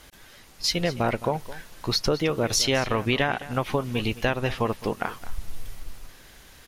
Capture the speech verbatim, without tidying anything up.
Sin embargo, Custodio García Rovira no fue un militar de fortuna.